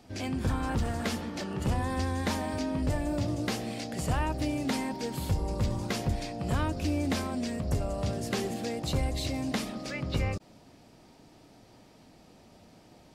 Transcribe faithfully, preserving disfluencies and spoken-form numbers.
And harder and I know, cause I've been there before, knocking on the doors with rejection.